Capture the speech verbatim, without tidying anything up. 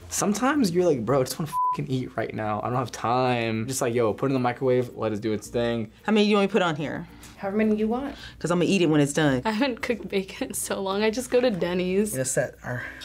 Sometimes you're like, bro, I just want to fucking eat right now. I don't have time. Just like, yo, put it in the microwave, let it do its thing. How many do you want me to put on here? However many you want. Because I'm gonna eat it when it's done. I haven't cooked bacon in so long. I just go to Denny's. We're gonna set our